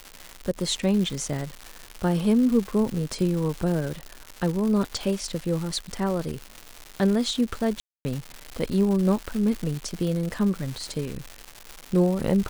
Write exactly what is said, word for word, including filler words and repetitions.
But the stranger said, "By him who brought me to your abode, I will not taste of your hospitality, unless you pledge me that you will not permit me to be an encumbrance to you, nor impose